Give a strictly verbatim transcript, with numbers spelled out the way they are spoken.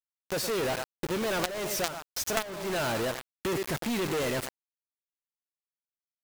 stasera per me è una valenza straordinaria per capire bene